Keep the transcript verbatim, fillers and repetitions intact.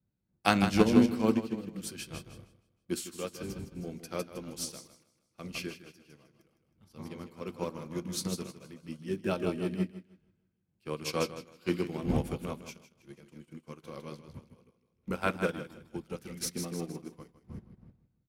انجام کاری که من دوستش ندارم به صورت ممتد و مستمر. همین شرکتی که من میرم مثلا میگه من کار کارمندی رو دوست ندارم، ولی به یه دلایلی که حالا شاید خیلی با من موافق نباشن که بگن تو میتونی کارتو عوض بکنی، به هر دلیل قدرت ریسک منو آورده پایین،